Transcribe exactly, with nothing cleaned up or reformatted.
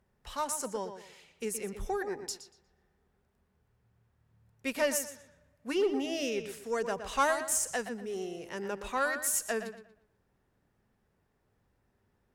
possible is important. Because we need for the parts of me and the parts of